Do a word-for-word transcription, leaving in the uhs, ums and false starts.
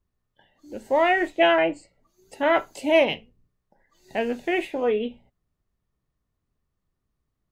The Flyers Guys Top ten has officially